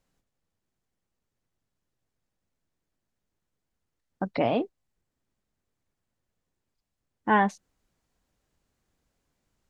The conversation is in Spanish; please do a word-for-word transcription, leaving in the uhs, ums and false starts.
Ok. Ah,